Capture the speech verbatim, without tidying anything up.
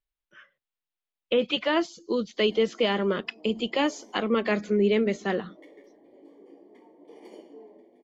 Etikaz huts daitezke armak, etikaz armak hartzen diren bezala.